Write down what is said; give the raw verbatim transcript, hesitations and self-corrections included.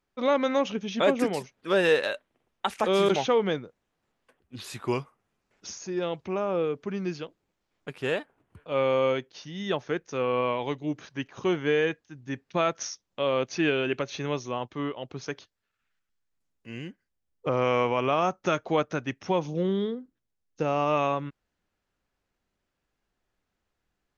Là, maintenant, je réfléchis ouais, pas, je mange. Ouais, euh, instinctivement. Euh, chow mein. C'est quoi? C'est un plat euh, polynésien. Ok. Euh, qui, en fait, euh, regroupe des crevettes, des pâtes, euh, tu sais, euh, les pâtes chinoises, là, un peu, un peu sec. Mmh. Euh, voilà, t'as quoi? T'as des poivrons, t'as